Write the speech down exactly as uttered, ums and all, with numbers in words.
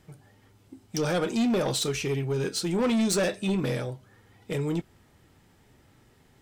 you'll have an email associated with it. So you want to use that email, and when you